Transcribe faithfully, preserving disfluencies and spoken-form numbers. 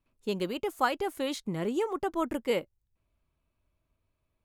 எங்க வீட்டு fighter fish நெறைய முட்டை போட்டிருக்கு.